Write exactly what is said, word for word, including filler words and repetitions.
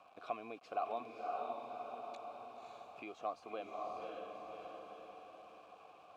the coming weeks for that one, for your chance to win.